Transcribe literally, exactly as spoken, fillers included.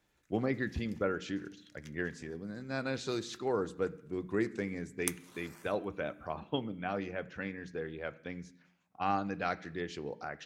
will make your team better shooters. I can guarantee that. And not necessarily scorers, but the great thing is they've, they've dealt with that problem. And now you have trainers there. You have things on the Doctor Dish that will actually